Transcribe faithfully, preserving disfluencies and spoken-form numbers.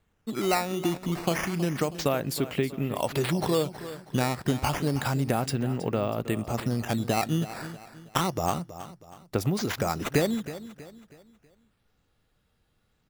lang durch die verschiedenen Jobseiten zu klicken, auf der Suche nach den passenden Kandidatinnen oder dem passenden Kandidaten. Aber das muss es gar nicht, denn